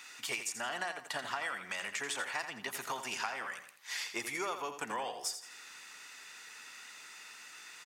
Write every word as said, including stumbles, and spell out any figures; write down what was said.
indicates nine out of ten hiring managers are having difficulty hiring. If you have open roles,